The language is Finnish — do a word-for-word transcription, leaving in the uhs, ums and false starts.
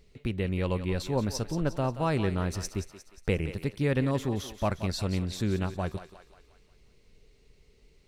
Epidemiologia Suomessa tunnetaan vaillinaisesti. Perintötekijöiden osuus Parkinsonin syynä vaikuttaa